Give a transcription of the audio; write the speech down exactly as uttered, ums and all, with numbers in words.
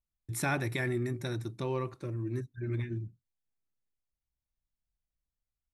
بتساعدك يعني ان انت تتطور اكتر بالنسبه للمجال ده.